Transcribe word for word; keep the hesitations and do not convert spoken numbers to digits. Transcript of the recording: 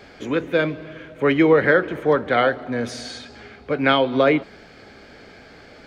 with them, for you were heretofore darkness, but now light.